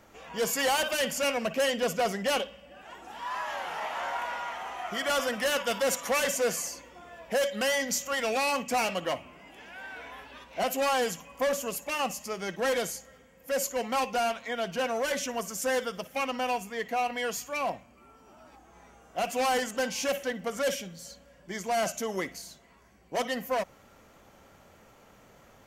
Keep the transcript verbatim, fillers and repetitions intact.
You see, I think Senator McCain just doesn't get it. He doesn't get that this crisis hit Main Street a long time ago. That's why his first response to the greatest fiscal meltdown in a generation was to say that the fundamentals of the economy are strong. That's why he's been shifting positions these last two weeks, looking for